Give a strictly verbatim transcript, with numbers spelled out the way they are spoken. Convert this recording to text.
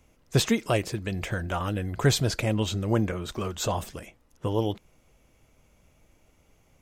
The street lights had been turned on, and Christmas candles in the windows glowed softly. The little